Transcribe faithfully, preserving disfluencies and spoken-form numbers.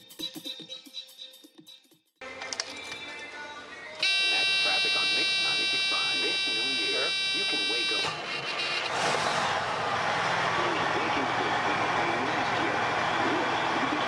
That's traffic on Mix ninety-six point five. This new year, you can wake up. Waking up last year.